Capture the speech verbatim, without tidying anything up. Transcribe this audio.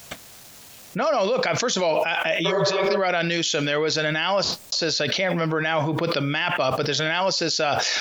No, no, look, first of all, I, you're exactly right on Newsom. There was an analysis, I can't remember now who put the map up, but there's an analysis uh,